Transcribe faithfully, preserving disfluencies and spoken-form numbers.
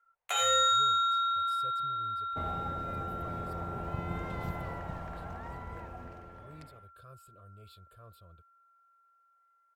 resilience that sets Marines apart. Their fighting spirit, Marines are the constant our nation counts on to